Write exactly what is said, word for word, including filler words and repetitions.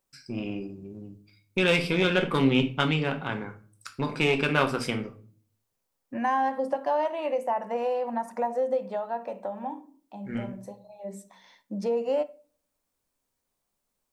Y, y le dije, voy a hablar con mi amiga Ana. ¿Vos qué, qué andabas haciendo? Nada, justo acabo de regresar de unas clases de yoga que tomo. Mm. Entonces, llegué